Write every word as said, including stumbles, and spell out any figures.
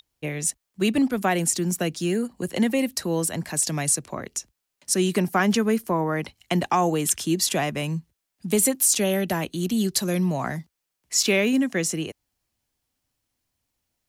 years, we've been providing students like you with innovative tools and customized support, so you can find your way forward and always keep striving. Visit strayer dot e d u to learn more. Strayer University